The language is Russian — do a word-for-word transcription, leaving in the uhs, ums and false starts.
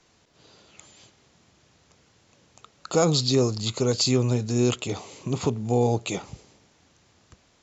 как сделать декоративные дырки на футболке